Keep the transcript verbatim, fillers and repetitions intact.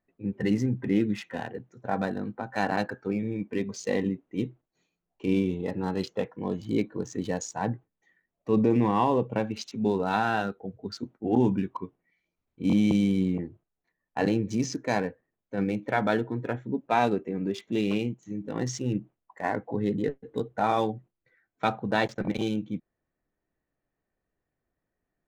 em três empregos, cara. Tô trabalhando pra caraca, tô em um emprego C L T, que é na área de tecnologia, que você já sabe. Tô dando aula para vestibular, concurso público e, além disso, cara, também trabalho com tráfego pago. Eu tenho dois clientes, então, assim, cara, correria total. Faculdade também, que